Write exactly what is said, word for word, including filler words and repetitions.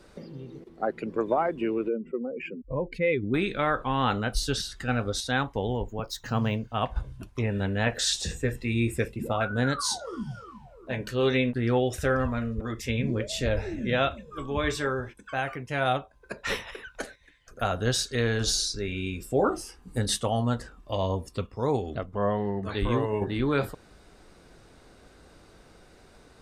I can provide you with information. Okay, we are on. That's just kind of a sample of what's coming up in the next fifty, fifty-five minutes, including the old Thurman routine, which, uh, yeah, the boys are back in town. Uh, this is the fourth installment of The Probe. The Probe. The, the, U- the U F O.